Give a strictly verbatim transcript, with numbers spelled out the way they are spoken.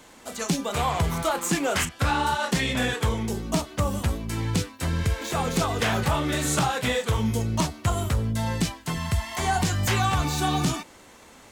At je U-Bahn auch, dort singen's Radine dumm. Oh, oh, oh. Schau, schau, der Kommissar geht um. Oh, oh, oh.